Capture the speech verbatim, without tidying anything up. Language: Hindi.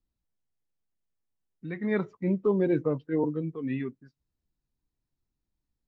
लेकिन यार स्किन तो मेरे हिसाब से ऑर्गन तो नहीं होती।